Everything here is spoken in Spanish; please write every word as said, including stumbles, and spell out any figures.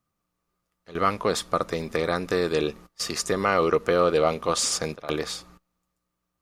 El banco es parte integrante del Sistema Europeo de Bancos Centrales.